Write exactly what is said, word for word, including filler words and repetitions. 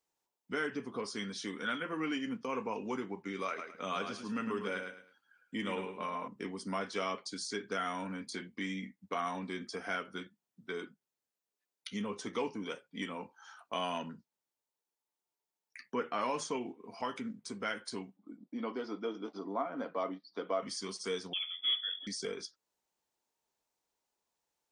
Very difficult scene to shoot. And I never really even thought about what it would be like. Uh, I just remember that, you know, um, it was my job to sit down and to be bound and to have the, the you know, to go through that, you know. Um, but I also hearken to back to, you know, there's a, there's, there's a line that Bobby, that Bobby Seale says. He says,